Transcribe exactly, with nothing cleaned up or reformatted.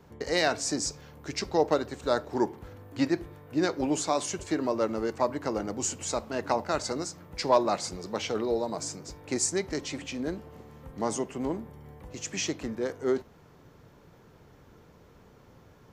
Eğer siz küçük kooperatifler kurup gidip yine ulusal süt firmalarına ve fabrikalarına bu sütü satmaya kalkarsanız çuvallarsınız, başarılı olamazsınız. Kesinlikle çiftçinin mazotunun hiçbir şekilde öğüt